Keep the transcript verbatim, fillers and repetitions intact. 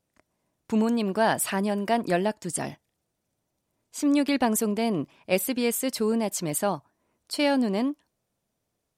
부모님과 사 년간 연락두절. 십육 일 방송된 에스비에스 좋은 아침에서 최현우는